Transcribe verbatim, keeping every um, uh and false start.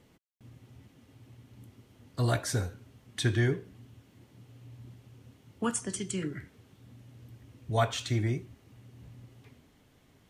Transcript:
Alexa, to-do? What's the to-do? Watch T V.